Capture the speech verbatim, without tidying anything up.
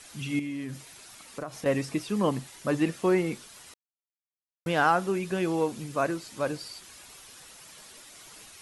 de pra série, eu esqueci o nome, mas ele foi nomeado e ganhou em vários vários